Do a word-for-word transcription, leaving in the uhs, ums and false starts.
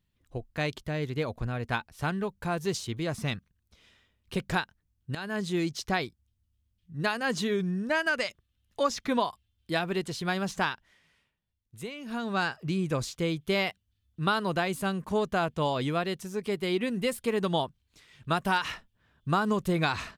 北海北エルで行われたサンロッカーズ渋谷戦、結果ななじゅういちたいななじゅうななで惜しくも敗れてしまいました。前半はリードしていて魔のだいさんクォーターと言われ続けているんですけれども、また魔の手が